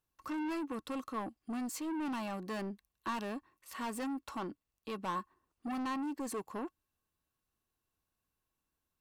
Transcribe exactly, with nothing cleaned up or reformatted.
खंनै बथलखौ मोनसे मनायाव दोन आरो साजों थन एबा मनानि गोजौखौ